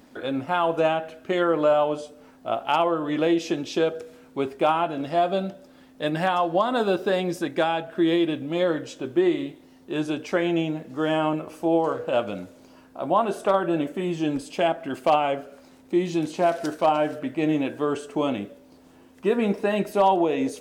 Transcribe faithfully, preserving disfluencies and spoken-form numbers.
and how that parallels uh, our relationship with God in heaven, and how one of the things that God created marriage to be is a training ground for heaven. I want to start in Ephesians chapter five. Ephesians chapter five, beginning at verse twenty. Giving thanks always